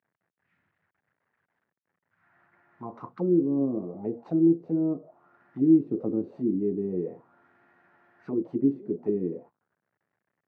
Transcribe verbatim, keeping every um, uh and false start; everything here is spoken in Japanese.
まあ、例えば、めちゃめちゃ由緒正しい家で、すごい厳しくて、